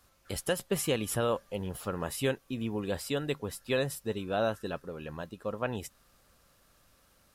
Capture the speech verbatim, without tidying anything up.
Está especializado en información y divulgación de cuestiones derivadas de la problemática urbanística.